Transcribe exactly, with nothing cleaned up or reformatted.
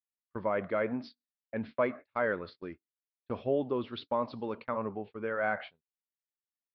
provide guidance, and fight tirelessly to hold those responsible accountable for their actions.